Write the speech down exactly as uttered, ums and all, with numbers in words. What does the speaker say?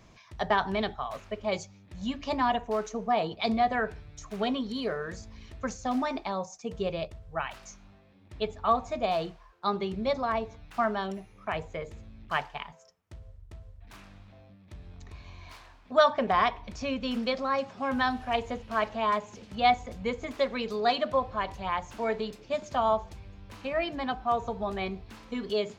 about menopause, because you cannot afford to wait another twenty years for someone else to get it right. It's all today on the Midlife Hormone Crisis podcast. Welcome back to the Midlife Hormone Crisis podcast. Yes, this is the relatable podcast for the pissed off perimenopausal woman who is